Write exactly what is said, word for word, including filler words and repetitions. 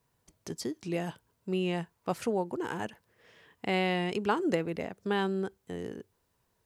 tydliga med vad frågorna är. Eh, ibland är vi det, men eh,